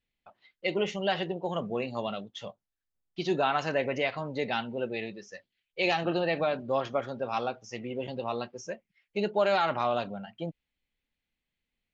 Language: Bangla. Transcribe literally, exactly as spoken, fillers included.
এগুলো শুনলে আসলে তুমি কখনো বোরিং হবে না, বুঝছো? কিছু গান আছে দেখবে যে এখন যে গানগুলো বের হইতেছে, এই গানগুলো তুমি দেখবে দশ বার শুনতে ভালো লাগতেছে, বিশ বার শুনতে ভালো লাগতেছে, কিন্তু পরে আর ভালো লাগবে না। কিন্তু